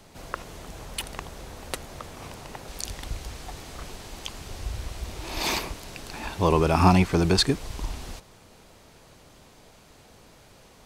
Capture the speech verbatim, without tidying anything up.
A little bit of honey for the biscuit.